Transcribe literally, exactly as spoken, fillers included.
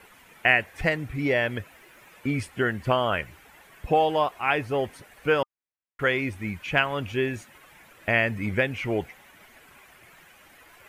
at ten p.m. Eastern Time. Paula Eiselt's film portrays the challenges and eventual